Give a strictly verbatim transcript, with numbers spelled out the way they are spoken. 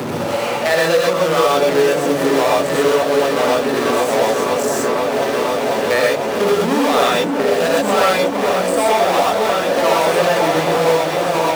Okay? So the blue line, that's my solid line.